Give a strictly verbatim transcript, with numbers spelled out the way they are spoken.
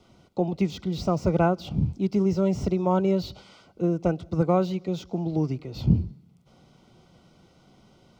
com motivos que lhes são sagrados e utilizam em cerimónias tanto pedagógicas como lúdicas.